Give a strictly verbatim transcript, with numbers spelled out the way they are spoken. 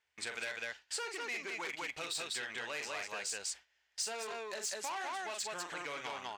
over there, over there. So it can be a good way to keep posted during delays like this. So, as far as what's currently going on,